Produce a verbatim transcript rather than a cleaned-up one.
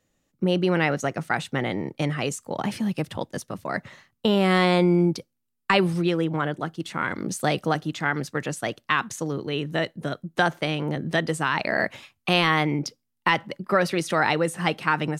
maybe when I was like a freshman in, in high school. I feel like I've told this before. And I really wanted Lucky Charms. Like Lucky Charms were just like absolutely the the the thing, the desire. And at the grocery store, I was like having this